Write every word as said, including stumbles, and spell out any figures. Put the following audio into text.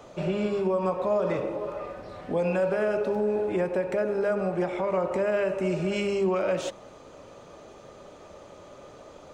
ومقاله، والنبات يتكلم بحركاته وأشكاله